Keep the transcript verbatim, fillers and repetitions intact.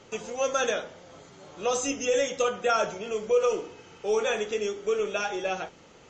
fi wọ́n mọ̀nà lọ sí ibi eléyìí tó dáa jù nínú gbólóhùn òun náà ní kí ni gbólóhùn la ilaha